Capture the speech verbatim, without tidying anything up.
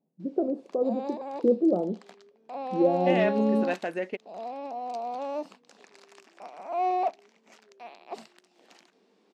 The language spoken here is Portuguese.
Justamente por causa desse tempo lá, né? E aí... É, porque você vai fazer aquele...